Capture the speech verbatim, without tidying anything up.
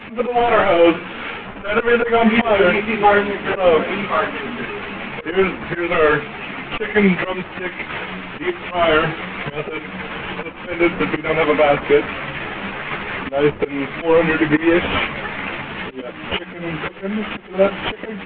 with the water hose. Set everything on fire. So, here's, here's our chicken drumstick deep fryer method. Suspended because we don't have a basket. Nice and four hundred degree-ish. We got chicken cooking. Look at that chicken.